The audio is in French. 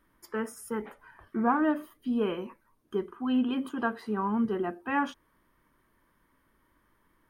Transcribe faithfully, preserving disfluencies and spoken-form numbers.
Cette espèce s'est raréfiée depuis l'introduction de la pêche.